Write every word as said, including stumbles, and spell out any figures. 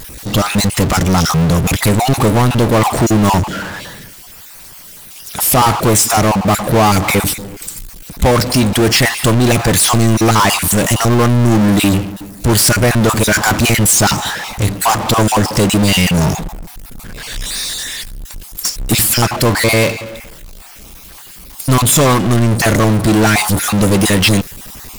attualmente parlando, perché comunque quando qualcuno fa questa roba qua che porti duecentomila persone in live e non lo annulli pur sapendo che la capienza è quattro volte di meno, il fatto che non solo non interrompi il live quando vedi la gente